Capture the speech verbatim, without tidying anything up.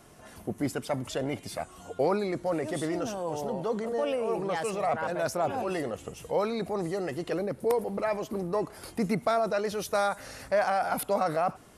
που πίστεψα που ξενύχτησα. Όλοι λοιπόν εκεί, επειδή είναι ο Snoop Dogg είναι ο γνωστός ράπερ. Πολύ γνωστός. Όλοι λοιπόν βγαίνουν εκεί και λένε πω, πω, μπράβο Snoop Dogg, τι τυπάρα τα λέει σωστά, ε, α, αυτό αγάπη.